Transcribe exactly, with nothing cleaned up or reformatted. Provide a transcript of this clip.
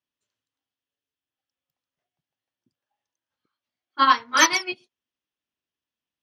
Hi, my name is